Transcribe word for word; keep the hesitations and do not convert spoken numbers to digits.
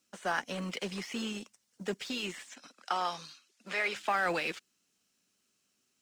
And if you see the piece um, very far away